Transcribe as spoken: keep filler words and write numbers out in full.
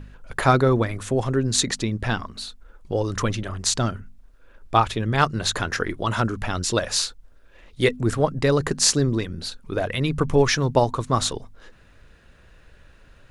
a cargo weighing four hundred sixteen pounds, more than twenty-nine stone, but in a mountainous country one hundred pounds less. Yet with what delicate slim limbs, without any proportional bulk of muscle,